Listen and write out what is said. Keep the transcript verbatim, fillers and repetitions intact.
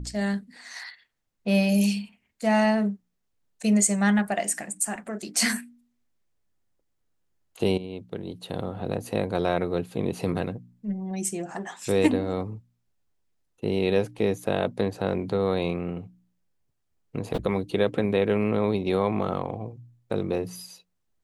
Ya, eh, ya fin de semana para descansar, por dicha. Sí, por dicho, ojalá se haga largo el fin de semana. Mm, y sí, ojalá. Pero si eras que estaba pensando en, no sé, como que quiero aprender un nuevo idioma o tal vez